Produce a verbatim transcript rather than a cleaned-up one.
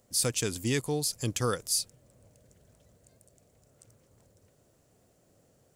such as vehicles and turrets.